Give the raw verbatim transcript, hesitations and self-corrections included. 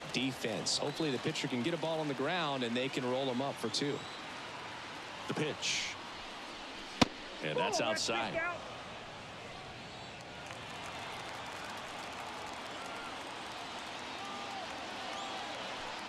defense. Hopefully the pitcher can get a ball on the ground and they can roll them up for two. The pitch. And that's outside.